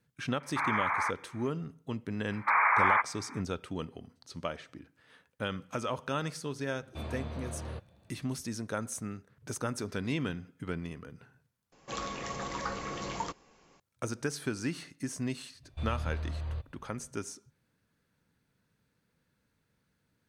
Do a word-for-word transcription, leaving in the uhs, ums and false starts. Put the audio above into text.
schnappt sich die Marke Saturn und benennt Galaxus in Saturn um, zum Beispiel. Ähm, also auch gar nicht so sehr denken jetzt, ich muss diesen ganzen, das ganze Unternehmen übernehmen. Also das für sich ist nicht nachhaltig. Du kannst das